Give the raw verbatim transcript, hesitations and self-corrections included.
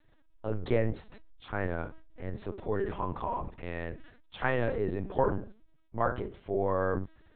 against China and supported Hong Kong. And China is an important market for